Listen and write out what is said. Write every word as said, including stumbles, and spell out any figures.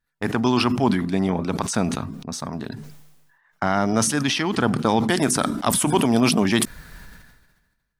Это был уже подвиг для него, для пациента, на самом деле. А на следующее утро, это была пятница, а в субботу мне нужно уезжать.